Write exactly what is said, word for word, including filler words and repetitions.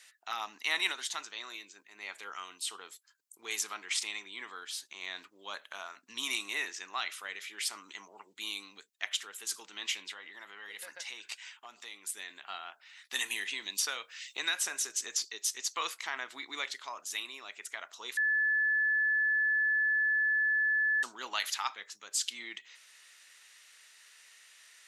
Um, and, you know, there's tons of aliens, and, and they have their own sort of ways of understanding the universe and what uh, meaning is in life, right? If you're some immortal being with extra physical dimensions, right, you're gonna have a very different take on things than uh, than a mere human. So in that sense, it's it's it's it's both kind of, we, we like to call it zany, like it's got a play some real life topics, but skewed